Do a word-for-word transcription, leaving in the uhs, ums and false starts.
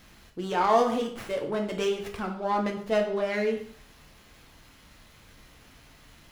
We all hate it when the days come warm in February.